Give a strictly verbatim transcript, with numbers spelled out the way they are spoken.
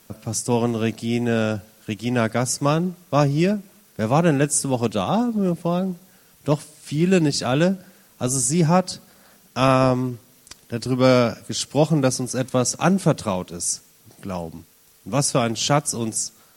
Pastorin Regine, Regina Gassmann war hier. Wer war denn letzte Woche da, wenn wir fragen? Doch viele, nicht alle. Also sie hat ähm, darüber gesprochen, dass uns etwas anvertraut ist im Glauben. Und was für ein Schatz uns